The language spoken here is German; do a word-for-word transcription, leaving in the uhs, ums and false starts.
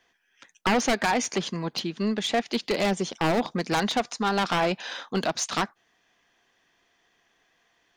Außer geistlichen Motiven beschäftigte er sich auch mit Landschaftsmalerei und abstrakten